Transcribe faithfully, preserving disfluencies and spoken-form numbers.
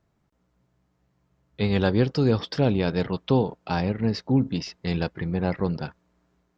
En el Abierto de Australia derrotó a Ernest Gulbis en la primera ronda.